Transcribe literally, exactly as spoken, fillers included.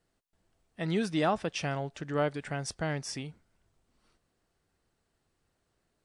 and use the alpha channel to drive the transparency.